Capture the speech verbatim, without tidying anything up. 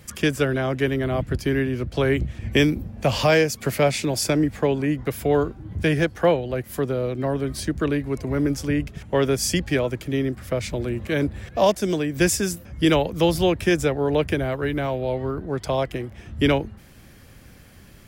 Kids are now getting an opportunity to play in the highest professional semi-pro league before they hit pro, like for the Northern Super League with the Women's League or the C P L, the Canadian Professional League. And ultimately, this is, you know, those little kids that we're looking at right now while we're we're talking, you know,